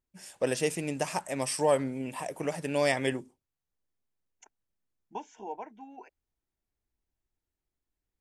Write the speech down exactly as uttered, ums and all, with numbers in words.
ولا شايف ان ده حق مشروع من حق كل واحد ان هو يعمله؟ بص هو برضو